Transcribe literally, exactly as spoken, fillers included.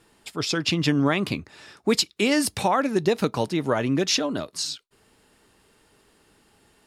for search engine ranking, which is part of the difficulty of writing good show notes.